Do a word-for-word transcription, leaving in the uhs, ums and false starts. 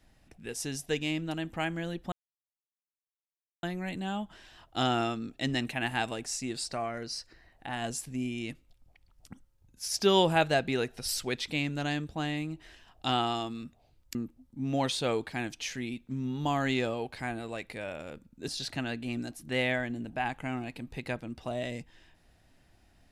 this is the game that I'm primarily play- playing right now. Um, and then kind of have like Sea of Stars as the, still have that be like the Switch game that I'm playing. Um, more so kind of treat Mario kind of like a, it's just kind of a game that's there and in the background and I can pick up and play